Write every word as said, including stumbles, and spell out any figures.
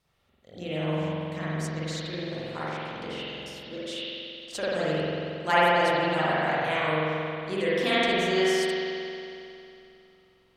you know, kind of extremely harsh conditions, which certainly life as we know it right now either can't exist